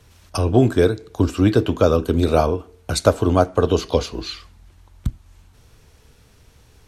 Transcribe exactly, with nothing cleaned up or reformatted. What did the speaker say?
El búnquer, construït a tocar del camí ral, està format per dos cossos.